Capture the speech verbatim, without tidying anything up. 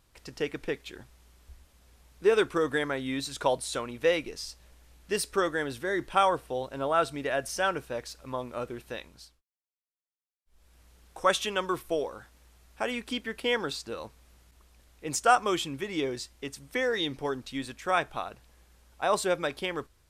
to take a picture. The other program I use is called Sony Vegas. This program is very powerful and allows me to add sound effects among other things. Question number four. How do you keep your camera still? In stop motion videos, it's very important to use a tripod. I also have my camera